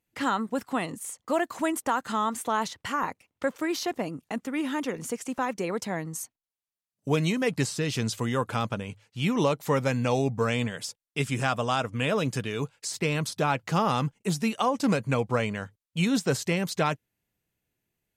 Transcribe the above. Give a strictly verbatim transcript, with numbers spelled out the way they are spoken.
come with Quince. Go to quince.com slash pack for free shipping and three sixty-five day returns. When you make decisions for your company, you look for the no-brainers. If you have a lot of mailing to do, Stamps dot com is the ultimate no-brainer. Use the Stamps dot com